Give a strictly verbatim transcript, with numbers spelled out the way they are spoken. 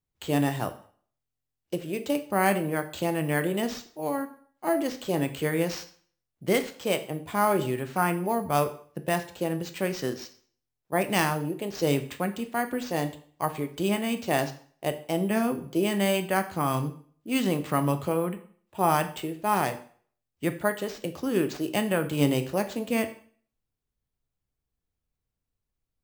Canna help. If you take pride in your canna nerdiness or are just canna curious, this kit empowers you to find more about the best cannabis choices. Right now, you can save twenty-five percent off your D N A test at endo D N A dot com using promo code P O D twenty-five. Your purchase includes the Endo D N A collection kit,